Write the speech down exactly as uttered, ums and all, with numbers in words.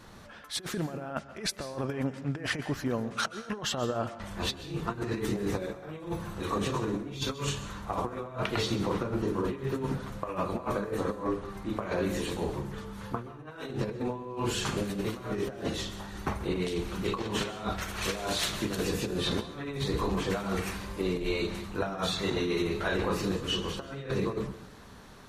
Se firmará esta orden de ejecución. Javier Losada. Así, antes de finalizar el año, el Consejo de Ministros aprueba este importante proyecto para la comarca de Ferrol y para Galicia en su conjunto. Mañana entraremos en más detalles eh, de cómo serán las financiaciones anuales, de cómo serán eh, las eh, adecuaciones presupuestarias, de cómo